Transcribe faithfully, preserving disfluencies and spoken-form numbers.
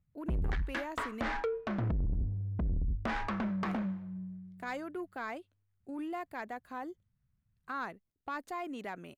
ᱩᱱᱤ ᱫᱚ ᱯᱮᱭᱟ ᱥᱤᱱᱮᱢᱟ ᱠᱟᱭᱣᱳᱰᱩ ᱠᱟᱭ, ᱩᱞᱞᱟ ᱠᱟᱫᱟᱛᱷᱟᱞ ᱟᱨ ᱯᱟᱪᱟᱭ ᱱᱤᱨᱟᱢᱮ